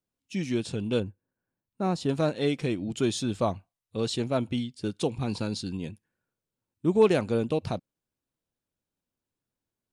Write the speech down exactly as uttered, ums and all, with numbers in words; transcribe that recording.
拒绝承认，那嫌犯 A 可以无罪释放，而嫌犯 B 则重判三十年。如果两个人都坦